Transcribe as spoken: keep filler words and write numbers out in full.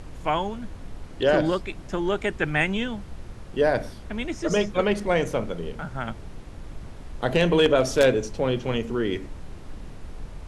phone yes. to look at, to look at the menu? Yes. I mean, it's just... Let me, let me explain something to you. Uh-huh. I can't believe I've said it's twenty twenty-three